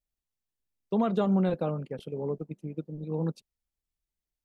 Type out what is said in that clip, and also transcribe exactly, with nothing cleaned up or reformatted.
তোমার জন্ম নেওয়ার কারণ কি আসলে বলো তো? পৃথিবীতে তুমি কি কখনো